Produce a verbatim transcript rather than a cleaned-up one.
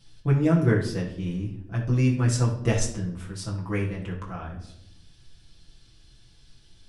"When younger," said he, "I believed myself destined for some great enterprise.